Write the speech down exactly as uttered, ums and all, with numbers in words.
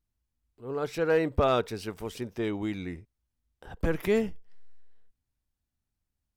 Lo lascerei in pace se fossi in te, Willy. Perché?